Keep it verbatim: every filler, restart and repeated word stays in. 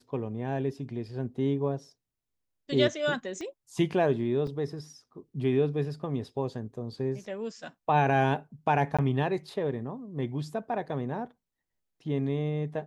coloniales, iglesias antiguas. Tú ya has ido antes, ¿sí? Sí, claro, yo he ido dos veces, yo he ido dos veces con mi esposa, ¿Y entonces te gusta? para, para caminar es chévere, ¿no? Me gusta para caminar, tiene, ta-